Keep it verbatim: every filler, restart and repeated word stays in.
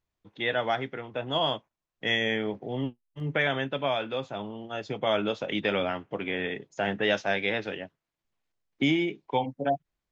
Quiera, vas y preguntas, no, eh, un, un pegamento para baldosa, un adhesivo para baldosa, y te lo dan, porque esa gente ya sabe qué es eso ya. Y compra.